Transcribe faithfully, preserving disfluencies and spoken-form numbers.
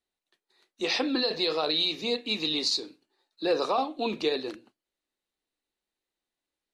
Iḥemmel ad iɣer Yidir idlisen, ladɣa ungalen.